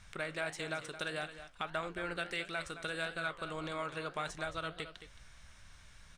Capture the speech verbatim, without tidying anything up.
Price लगा छः लाख सत्तर हज़ार। आप डाउन पेमेंट करते हैं एक लाख सत्तर हज़ार का, आपका लोन अमाउंट रहेगा पाँच लाख और आप टेक